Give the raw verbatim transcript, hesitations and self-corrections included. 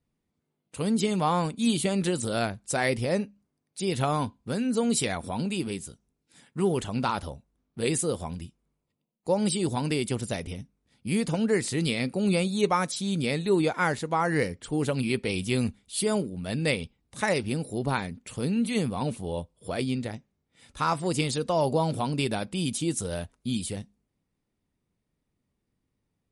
醇亲王奕宣之子载田继承文宗显皇帝为子，入承大统，为四皇帝。光绪皇帝就是载田，于同治十年公元一八七一年六月二十八日出生于北京宣武门内太平湖畔纯郡王府怀阴斋。他父亲是道光皇帝的第七子奕宣。